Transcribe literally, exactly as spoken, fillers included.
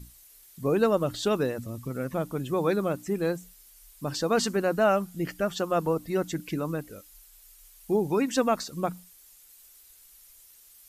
ואוי לו המחשבת, איפה הקודש בו, ואוי לו מאצילס, מחשבה של בן אדם נכתב שם באותיות של קילומטר. הוא רואים שם